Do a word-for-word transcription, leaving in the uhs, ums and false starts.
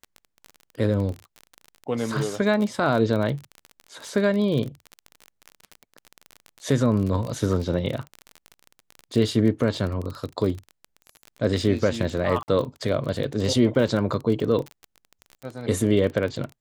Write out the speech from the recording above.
え、でも、ごねん無料さすがにさ、あれじゃない？さすがに、セゾンの、セゾンじゃないや。ジェーシービー プラチナの方がかっこいい。あ、ジェーシービー プラチナじゃない。えっと、違う、間違えた。ジェーシービー プラチナもかっこいいけど、エスビーアイ プラチナ。